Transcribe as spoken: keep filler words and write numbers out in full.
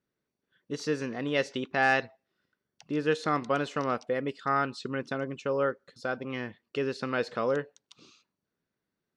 This is an N E S D-pad. These are some buttons from a Famicom Super Nintendo controller because I think it gives it some nice color.